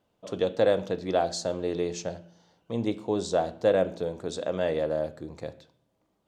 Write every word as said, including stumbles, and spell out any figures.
hogy a teremtett világ szemlélése mindig hozzá teremtőnkhöz emelje lelkünket.